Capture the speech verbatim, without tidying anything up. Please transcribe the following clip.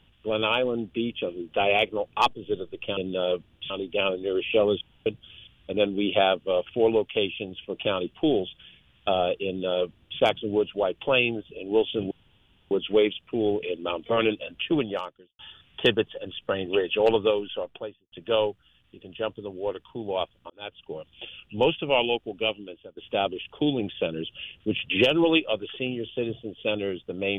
Glen Island Beach on the diagonal opposite of the county, uh, county down in New Rochelle. And then we have uh, four locations for county pools uh, in uh, Saxon Woods, White Plains, in Wilson Woods Waves Pool in Mount Vernon, and two in Yonkers, Tibbetts and Sprain Ridge. All of those are places to go. You can jump in the water, cool off on that score. Most of our local governments have established cooling centers, which generally are the senior citizen centers, the main